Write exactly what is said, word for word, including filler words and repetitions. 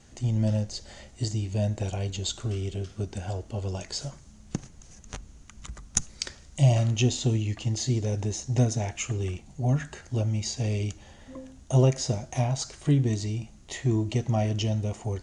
fifteen minutes is the event that I just created with the help of Alexa. And just so you can see that this does actually work, let me say, Alexa, ask FreeBusy to get my agenda for